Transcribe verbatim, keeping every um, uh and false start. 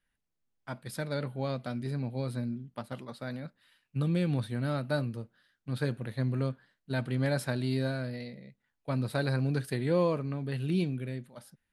A pesar de haber jugado tantísimos juegos en pasar los años, no me emocionaba tanto. No sé, por ejemplo, la primera salida, eh, cuando sales al mundo exterior, ¿no? Ves Limgrave, pues,